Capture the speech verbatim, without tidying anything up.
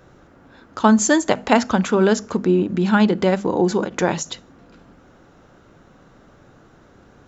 Concerns that pest controllers could be behind the deaths were also addressed